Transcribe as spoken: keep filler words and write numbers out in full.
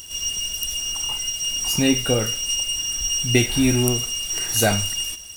snake curd, Bekiru Zam.